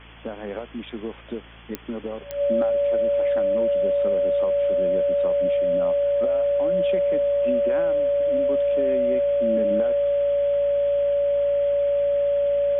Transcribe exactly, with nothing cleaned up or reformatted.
در حقیقت میشه گفت یک مقدار مرکز تشنج به اصطلاح حساب شده یا حساب میشه اینا. و آنچه که دیدم این بود که یک ملت